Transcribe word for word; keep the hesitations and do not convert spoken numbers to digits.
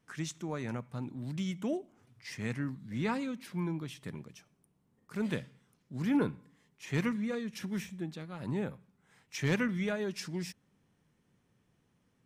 그리스도와 연합한 우리도 죄를 위하여 죽는 것이 되는 거죠. 그런데 우리는 죄를 위하여 죽을 수 있는 자가 아니에요. 죄를 위하여 죽을 수